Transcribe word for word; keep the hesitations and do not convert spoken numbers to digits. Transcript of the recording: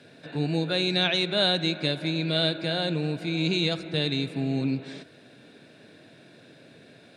يحكم بين عبادك فيما كانوا فيه يختلفون